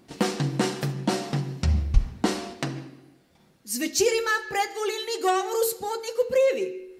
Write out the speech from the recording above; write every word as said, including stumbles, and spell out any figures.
Zvečer ima predvolilni govor v Spodnji Koprivi.